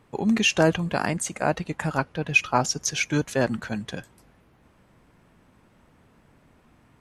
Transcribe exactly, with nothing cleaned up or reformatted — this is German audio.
Umgestaltung der einzigartige Charakter der Straße zerstört werden könnte.